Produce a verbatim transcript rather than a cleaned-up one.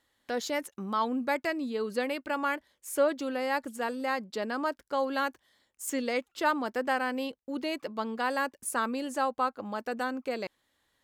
तशेंच माउंटबॅटन येवजणे प्रमाण स जुलयाक जाल्ल्या जनमत कौलांत सिलेटच्या मतदारांनी उदेंत बंगालांत सामील जावपाक मतदान केलें.